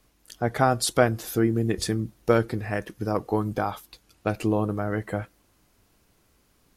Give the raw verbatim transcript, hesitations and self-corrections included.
I can't spend three minutes in Birkenhead without going daft, let alone America.